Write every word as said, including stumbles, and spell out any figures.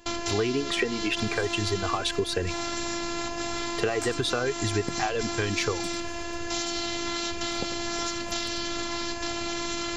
leading strength and conditioning coaches in the high school setting. Today's episode is with Adam Earnshaw.